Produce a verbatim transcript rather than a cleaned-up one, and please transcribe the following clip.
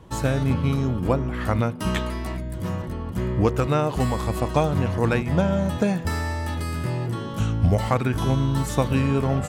لسانه والحنك، وتناغم خفقان حليماته محرك صغير